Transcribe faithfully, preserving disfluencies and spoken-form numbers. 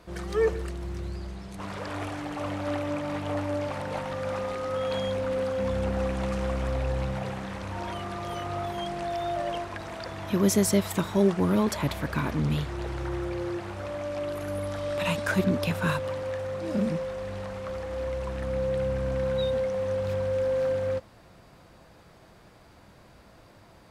It was as if the whole world had forgotten me. But I couldn't give up. Mm.